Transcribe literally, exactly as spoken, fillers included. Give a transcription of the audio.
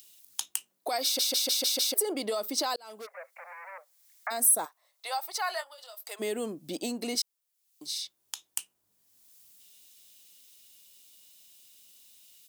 Question: Wetin be the official language of Cameroon? Answer: The official language of Cameroon be English.